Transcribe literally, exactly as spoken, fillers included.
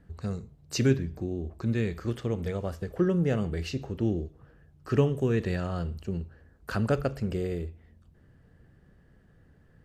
그냥 집에도 있고. 근데 그것처럼 내가 봤을 때 콜롬비아랑 멕시코도 그런 거에 대한 좀 감각 같은 게